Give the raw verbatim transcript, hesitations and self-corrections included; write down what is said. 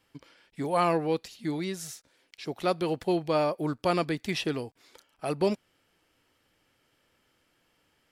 You are what you is, שהוקלט ברופו באולפן הביתי שלו. אלבום